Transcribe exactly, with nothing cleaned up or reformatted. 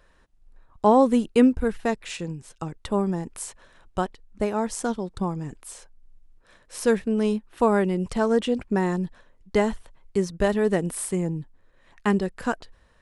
All the imperfections are torments, but they are subtle torments. Certainly, for an intelligent man, death is better than sin, and a cut